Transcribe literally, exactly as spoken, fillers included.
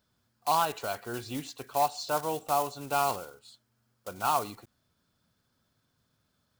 Eye trackers used to cost several thousand dollars, but now you can